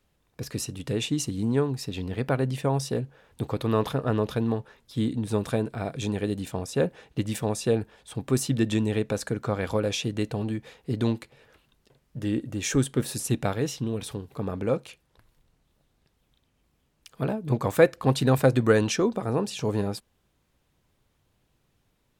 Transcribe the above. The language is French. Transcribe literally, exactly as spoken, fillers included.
Parce que c'est du tai chi, c'est yin-yang, c'est généré par les différentiels. Donc quand on a un entraînement qui nous entraîne à générer des différentiels, les différentiels sont possibles d'être générés parce que le corps est relâché, détendu, et donc des, des choses peuvent se séparer, sinon elles sont comme un bloc. Voilà, donc en fait, quand il est en face de Brian Shaw, par exemple, si je reviens à